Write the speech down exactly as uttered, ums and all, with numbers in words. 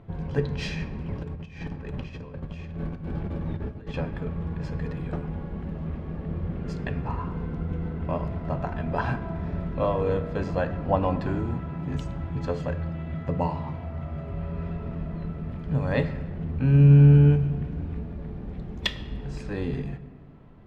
Lich, Lich, Lich, Lich. Lich is a good hero. It's Ember. Well, not that Ember. Well, if it's like one on two, it's, it's just like the bar. Anyway, mm, let's see.